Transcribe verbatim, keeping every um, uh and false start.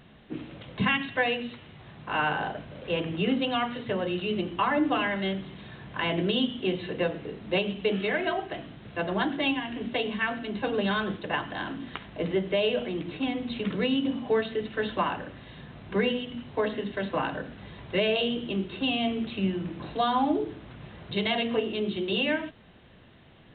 tax breaks, uh, and using our facilities, using our environment, and the meet is, for the, they've been very open. So the one thing I can say has been totally honest about them is that they intend to breed horses for slaughter. Breed horses for slaughter. They intend to clone, genetically engineer,